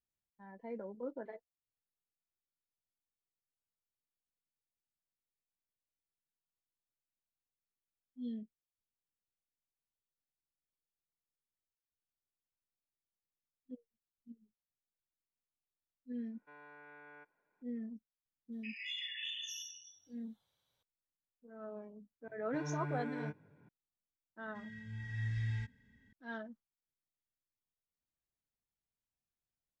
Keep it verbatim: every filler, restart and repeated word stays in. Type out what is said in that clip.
À, thấy đủ bước rồi đấy. Ừ. Ừ. Ừ. Ừ. Ừ. Ừ. Ừ. Rồi rồi đổ nước sốt lên ha. À. À.